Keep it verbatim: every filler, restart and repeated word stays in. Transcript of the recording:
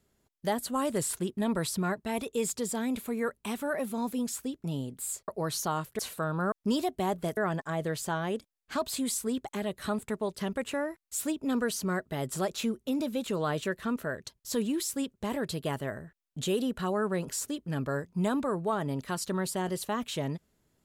That's why the Sleep Number Smart Bed is designed for your ever-evolving sleep needs. Or softer, firmer. Need a bed that's on either side? Helps you sleep at a comfortable temperature? Sleep Number Smart Beds let you individualize your comfort, so you sleep better together. J D Power ranks Sleep Number number one in customer satisfaction